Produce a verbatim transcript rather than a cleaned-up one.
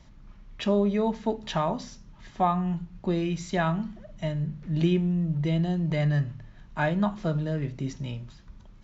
Chong You Fook Charles Fang Guixiang and Lim Denan Denon are you not familiar with these names